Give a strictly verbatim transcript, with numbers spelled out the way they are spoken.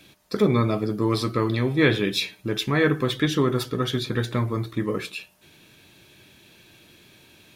"Trudno nawet było zupełnie uwierzyć, lecz Majer pośpieszył rozproszyć resztę wątpliwości."